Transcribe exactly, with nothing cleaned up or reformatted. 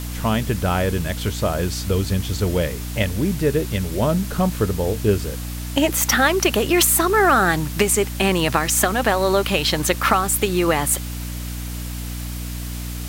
trying to diet and exercise those inches away. And we did it in one comfortable visit. It's time to get your summer on. Visit any of our Sono Bello locations across the U S